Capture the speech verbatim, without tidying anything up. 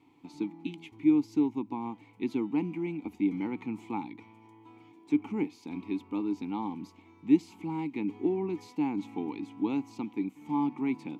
of each pure silver bar is a rendering of the American flag. To Chris and his brothers in arms, this flag and all it stands for is worth something far greater